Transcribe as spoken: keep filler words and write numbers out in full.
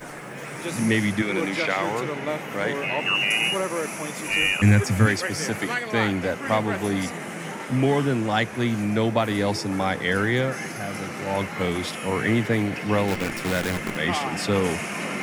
Just maybe doing a new shower, right? Whatever it points you to. And that's a very specific thing that probably, more than likely, nobody else in my area has a blog post or anything relevant to that information. So